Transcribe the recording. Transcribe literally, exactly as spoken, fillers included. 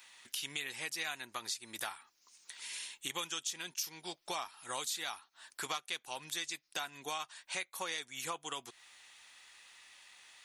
기밀 해제하는 방식입니다. 이번 조치는 중국과 러시아, 그 밖의 범죄 집단과 해커의 위협으로부터